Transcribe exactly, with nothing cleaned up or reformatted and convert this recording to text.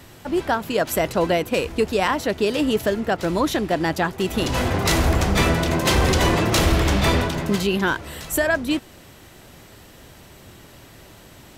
अभी काफी अपसेट हो गए थे क्योंकि ऐश अकेले ही फिल्म का प्रमोशन करना चाहती थी। जी हाँ, सरबजीत